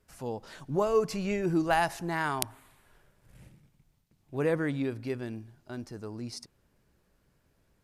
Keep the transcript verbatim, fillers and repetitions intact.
full. Woe to you who laugh now. Whatever you have given unto the least